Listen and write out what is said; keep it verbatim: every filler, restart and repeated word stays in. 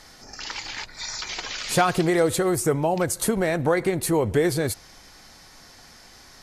Shocking video shows the moments two men break into a business.